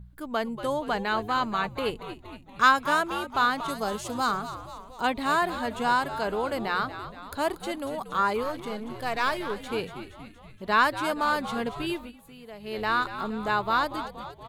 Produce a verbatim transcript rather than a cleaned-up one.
બંધો બનાવવા માટે આગામી પાંચ વર્ષમાં અઢાર હજાર કરોડના ખર્ચનું આયોજન કરાયું છે. રાજ્યમાં ઝડપી વિકસી રહેલા અમદાવાદ